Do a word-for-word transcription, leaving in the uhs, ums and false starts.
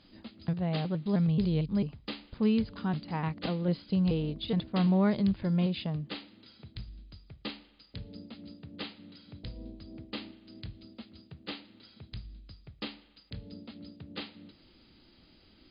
Available immediately. Please contact a listing agent for more information.